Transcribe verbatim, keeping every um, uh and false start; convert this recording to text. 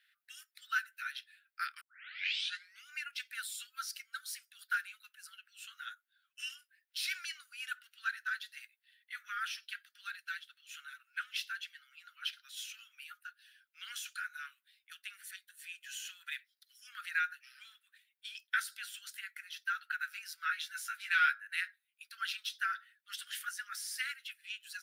popularidade, a, a número de pessoas que não se importariam com a prisão de Bolsonaro, ou diminuir a popularidade dele. Eu acho que a popularidade do Bolsonaro não está diminuindo, eu acho que ela só aumenta. Nosso canal, eu tenho feito vídeos sobre uma virada de jogo e as pessoas têm acreditado cada vez mais nessa virada, né? Então a gente tá, nós estamos fazendo uma série de vídeos